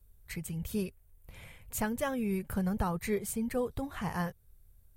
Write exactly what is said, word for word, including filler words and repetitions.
持警惕，强降雨可能导致新州东海岸